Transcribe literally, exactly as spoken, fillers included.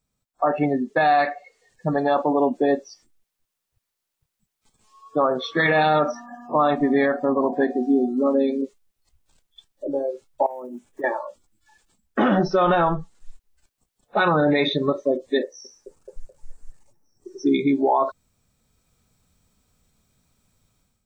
arching his back, coming up a little bit, going straight out, flying through the air for a little bit because he was running, and then falling down. So now, final animation looks like this. See, he walks